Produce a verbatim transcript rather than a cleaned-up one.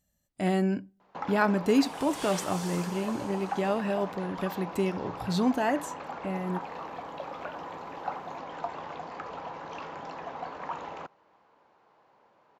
En ja, met deze podcastaflevering wil ik jou helpen reflecteren op gezondheid. En